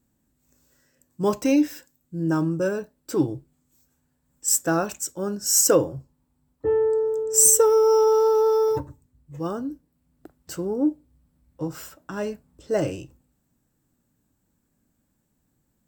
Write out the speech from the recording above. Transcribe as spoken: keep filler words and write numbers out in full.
Motif number two starts on so. So, one, two, off I play.